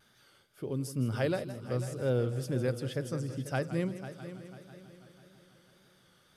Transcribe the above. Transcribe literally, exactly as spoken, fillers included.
für uns ein Highlight. Das äh, wissen wir sehr zu schätzen, dass sich die Zeit nehmen.